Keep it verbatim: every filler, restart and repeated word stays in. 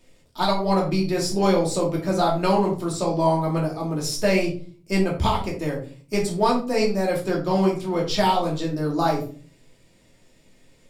I don't want to be disloyal, so because I've known them for so long, I'm gonna I'm gonna stay in the pocket there. It's one thing that if they're going through a challenge in their life,